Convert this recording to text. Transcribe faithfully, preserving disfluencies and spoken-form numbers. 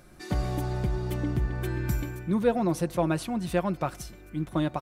Nous verrons dans cette formation différentes parties. Une première partie